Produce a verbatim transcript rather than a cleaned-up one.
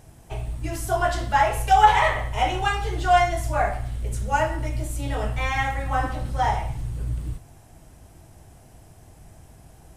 You have so much advice? Go ahead. Anyone can join this work. It's one big casino and everyone can play.